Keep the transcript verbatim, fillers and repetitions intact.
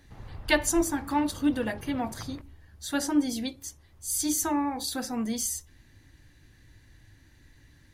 quatre cent cinquante rue de la Clémenterie, soixante-dix-huit, six cent soixante-dix